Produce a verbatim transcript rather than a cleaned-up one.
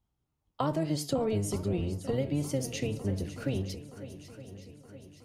Other historians agree Philippus' treatment of Crete